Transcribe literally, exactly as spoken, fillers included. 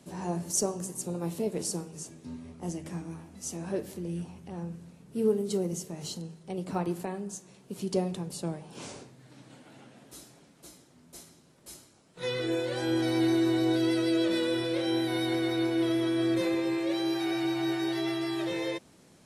her songs. It's one of my favourite songs as a cover. So hopefully um, you will enjoy this version. Any Cardi fans? If you don't, I'm sorry.